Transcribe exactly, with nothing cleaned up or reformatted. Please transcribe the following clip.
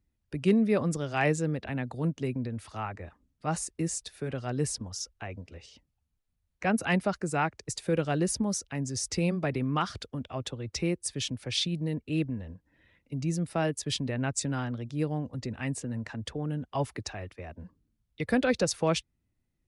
Beginnen wir unsere Reise mit einer grundlegenden Frage. Was ist Föderalismus eigentlich? Ganz einfach gesagt ist Föderalismus ein System, bei dem Macht und Autorität zwischen verschiedenen Ebenen, in diesem Fall zwischen der nationalen Regierung und den einzelnen Kantonen, aufgeteilt werden. Ihr könnt euch das vorstellen,